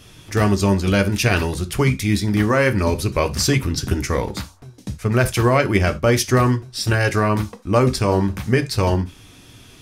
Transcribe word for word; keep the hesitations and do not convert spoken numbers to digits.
Dramazon's eleven channels are tweaked using the array of knobs above the sequencer controls. From left to right we have bass drum, snare drum, low tom, mid tom,